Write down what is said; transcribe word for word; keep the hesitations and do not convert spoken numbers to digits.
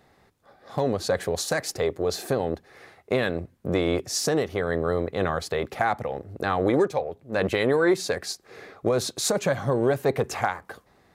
homosexual sex tape was filmed in the Senate hearing room in our state capitol. Now, we were told that January sixth was such a horrific attack